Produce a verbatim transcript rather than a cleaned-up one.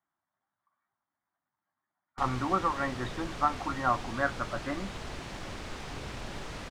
Ambdues organitzacions van coordinar el comerç de patents